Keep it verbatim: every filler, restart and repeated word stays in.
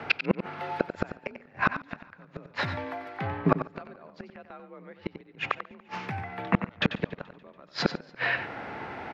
Zeitig handwerker wird. Was damit auf sich hat, darüber möchte ich mit Ihnen sprechen. Und natürlich auch darüber, was